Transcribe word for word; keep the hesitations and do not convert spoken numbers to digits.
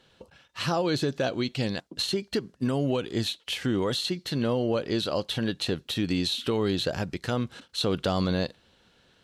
How is it that we can seek to know what is true or seek to know what is alternative to these stories that have become so dominant?